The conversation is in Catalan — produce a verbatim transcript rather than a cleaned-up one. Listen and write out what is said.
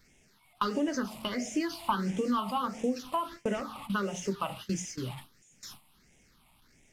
Algunes espècies fan túnels a la fusta prop de la superfície.